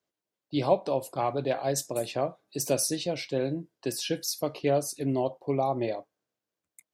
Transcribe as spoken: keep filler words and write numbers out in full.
Die Hauptaufgabe der Eisbrecher ist das Sicherstellen des Schiffsverkehrs im Nordpolarmeer.